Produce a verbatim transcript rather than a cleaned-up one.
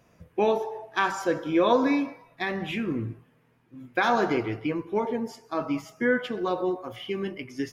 Both Assagioli and Jung validated the importance of the spiritual level of human existence.